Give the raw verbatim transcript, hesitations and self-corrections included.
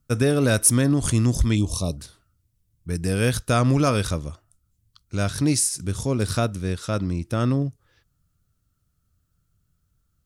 לסדר לעצמנו חינוך מיוחד, בדרך תעמולה רחבה. להכניס בכל אחד ואחד מאיתנו